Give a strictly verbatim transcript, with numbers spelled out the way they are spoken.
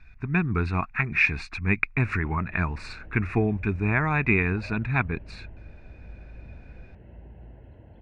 The members are anxious to make everyone else conform to their ideas and habits.